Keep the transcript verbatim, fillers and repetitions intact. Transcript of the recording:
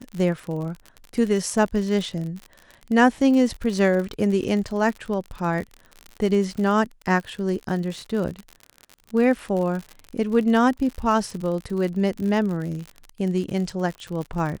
therefore, to this supposition, nothing is preserved in the intellectual part that is not actually understood. Wherefore, it would not be possible to admit memory in the intellectual part.